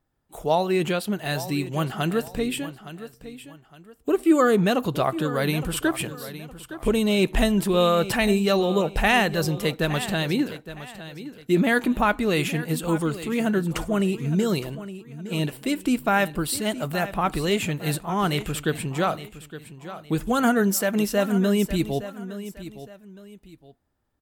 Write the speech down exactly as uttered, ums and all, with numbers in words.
quality adjustment as the one hundredth patient? What if you are a medical doctor writing prescriptions? Putting a pen to a tiny yellow little pad doesn't take that much time either. The American population is over three hundred twenty million, and fifty-five percent of that population is on a prescription drug. With one hundred seventy-seven million people,